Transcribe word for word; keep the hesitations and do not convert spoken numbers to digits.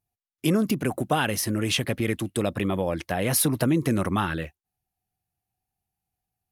E non ti preoccupare se non riesci a capire tutto la prima volta, è assolutamente normale.